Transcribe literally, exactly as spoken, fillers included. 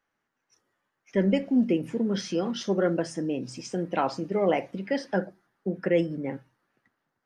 També conté informació sobre embassaments i centrals hidroelèctriques a Ucraïna.